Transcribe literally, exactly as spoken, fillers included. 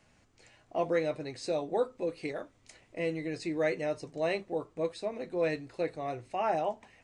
I'll bring up an Excel workbook here, and you're going to see right now it's a blank workbook, so I'm going to go ahead and click on File,